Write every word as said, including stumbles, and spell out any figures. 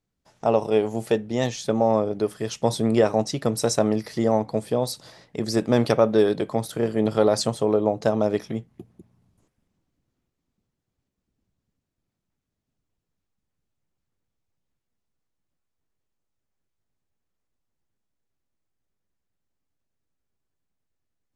Alors, euh, vous faites bien justement euh, d'offrir, je pense, une garantie, comme ça, ça met le client en confiance et vous êtes même capable de, de construire une relation sur le long terme avec lui.